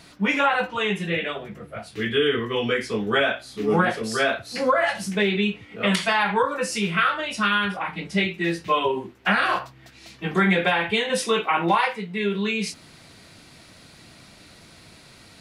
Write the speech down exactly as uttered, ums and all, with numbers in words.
We got a plan today, don't we, Professor? We do. We're going to make some reps. We're going to do some reps. Reps, baby. Yep. In fact, we're going to see how many times I can take this boat out and bring it back in the slip. I'd like to do at least